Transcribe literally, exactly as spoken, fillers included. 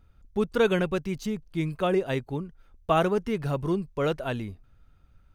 पुत्रगणपतीची किंकाळी ऐकून पार्वती घाबरून पळत आली.